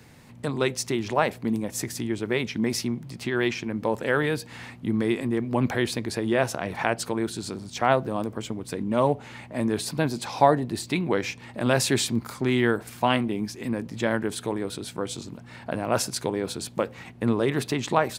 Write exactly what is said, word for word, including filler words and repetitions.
in late stage life, meaning at sixty years of age. You may see deterioration in both areas. You may, and then one patient could say, yes, I've had scoliosis as a child. The other person would say no. And there's sometimes it's hard to distinguish unless there's some clear findings in a degenerative scoliosis versus an adolescent scoliosis. But in later stage life,